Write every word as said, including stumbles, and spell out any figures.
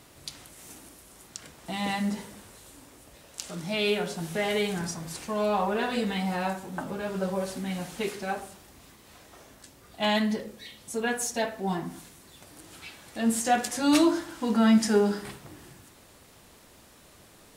and some hay or some bedding or some straw or whatever you may have, whatever the horse may have picked up. And so that's step one. Then step two, we're going to